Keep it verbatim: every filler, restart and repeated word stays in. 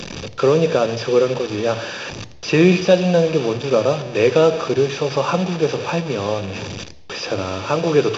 그러니까 안 척을 한 거지. 야, 제일 짜증나는 게 뭔 줄 알아? 내가 글을 써서 한국에서 팔면, 그렇잖아. 한국에도